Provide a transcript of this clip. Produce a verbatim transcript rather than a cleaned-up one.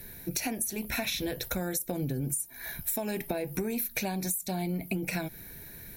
intensely passionate correspondence, followed by brief clandestine encounters.